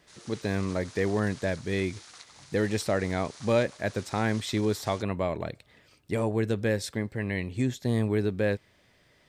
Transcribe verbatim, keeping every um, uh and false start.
with them. Like, they weren't that big. They were just starting out. But at the time, she was talking about like, yo, we're the best screen printer in Houston. We're the best.